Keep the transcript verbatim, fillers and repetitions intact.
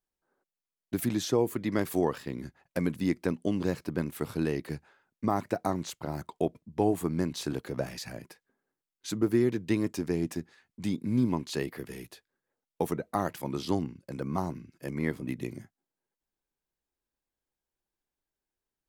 De filosofen die mij voorgingen en met wie ik ten onrechte ben vergeleken, maakten aanspraak op bovenmenselijke wijsheid. Ze beweerden dingen te weten die niemand zeker weet, over de aard van de zon en de maan en meer van die dingen.